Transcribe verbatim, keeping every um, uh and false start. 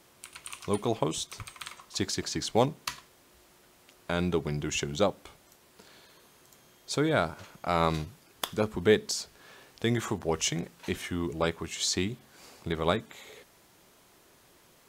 localhost six six six one, and the window shows up. So yeah, um, that would be it. Thank you for watching. If you like what you see, leave a like.